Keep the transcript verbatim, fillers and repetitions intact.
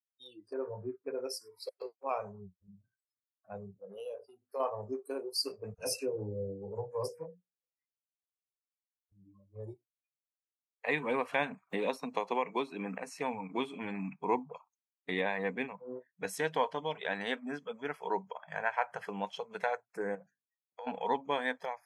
في كده نظيف كده بس بيفصلها عن عن يعني هي في طبعا نظيف كده بيفصل بين آسيا و- وأوروبا أصلا. المدينة دي. ايوه ايوه فعلا، هي اصلا تعتبر جزء من اسيا ومن جزء من اوروبا. هي هي بينهم. مم. بس هي تعتبر يعني هي بنسبه كبيره في اوروبا، يعني حتى في الماتشات بتاعت أمم اوروبا هي بتلعب